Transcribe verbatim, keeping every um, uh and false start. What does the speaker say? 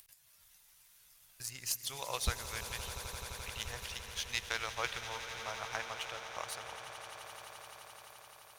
Sie ist so außergewöhnlich, wie die heftigen Schneefälle heute Morgen in meiner Heimatstadt Barcelona.